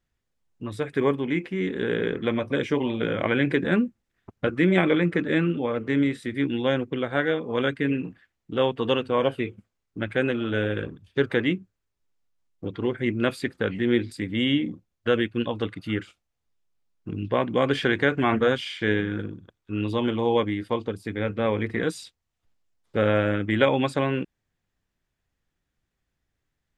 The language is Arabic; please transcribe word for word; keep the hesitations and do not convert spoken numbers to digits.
نصيحتي برضو ليكي، آه، لما تلاقي شغل على لينكد ان، قدمي على لينكد ان وقدمي سي في اونلاين وكل حاجه، ولكن لو تقدري تعرفي مكان ال- الشركه دي وتروحي بنفسك تقدمي السي في، ده بيكون افضل كتير. بعض بعض الشركات ما عندهاش آه، النظام اللي هو بيفلتر السيفيهات ده والاي تي اس، فبيلاقوا مثلا